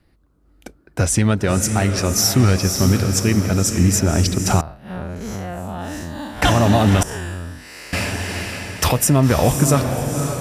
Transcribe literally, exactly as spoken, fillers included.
dass jemand, der uns eigentlich sonst zuhört, jetzt mal mit uns reden kann, das genießen wir eigentlich total. Kann man auch mal anders. Trotzdem haben wir auch gesagt,